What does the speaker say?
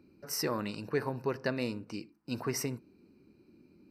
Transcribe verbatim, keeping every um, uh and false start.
in quei comportamenti, in quei sentimenti